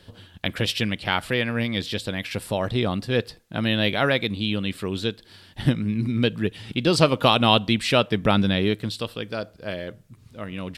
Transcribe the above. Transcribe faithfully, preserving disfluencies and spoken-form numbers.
and Christian McCaffrey and everything is just an extra forty onto it. I mean, like, I reckon he only throws it mid. He does have a an odd deep shot, the Brandon Ayuk and stuff like that, uh, or, you know,